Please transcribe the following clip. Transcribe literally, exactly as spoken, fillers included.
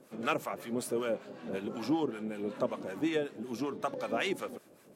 نرفع في مستوى الأجور للطبقة هذه، الأجور طبقة ضعيفة.